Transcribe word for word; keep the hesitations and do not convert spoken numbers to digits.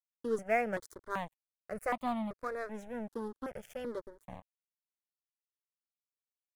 He was very much surprised, and sat down in a corner of his room feeling quite ashamed of himself.